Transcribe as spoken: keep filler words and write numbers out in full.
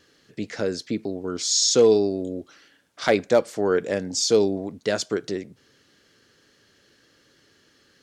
because people were so hyped up for it and so desperate to